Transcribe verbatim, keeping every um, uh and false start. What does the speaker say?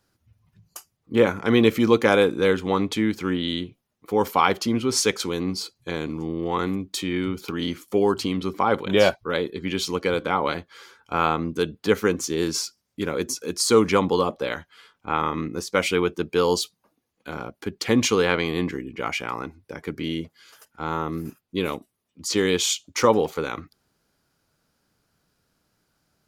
Yeah, I mean, if you look at it, there's one, two, three, four, five teams with six wins, and one, two, three, four teams with five wins. Yeah, right. If you just look at it that way, um, the difference is, you know, it's it's so jumbled up there, um, especially with the Bills uh, potentially having an injury to Josh Allen. That could be, um, you know, serious trouble for them.